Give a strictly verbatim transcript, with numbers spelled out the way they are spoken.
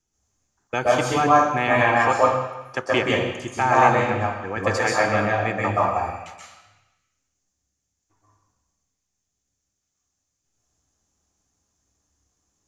แล้วคิดว่าในอนาคตจะเปลี่ยนกีตาร์เล่นไหมครับหรือว่าจะใช้ตัวนี้เล่นต่อไป